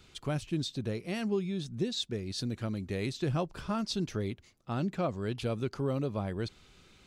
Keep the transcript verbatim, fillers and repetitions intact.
Questions today, and we'll use this space in the coming days to help concentrate on coverage of the coronavirus.